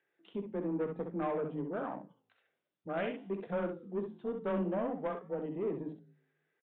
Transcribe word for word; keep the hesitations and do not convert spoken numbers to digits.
keep it in the technology realm, right? Because we still don't know what, what it is. It's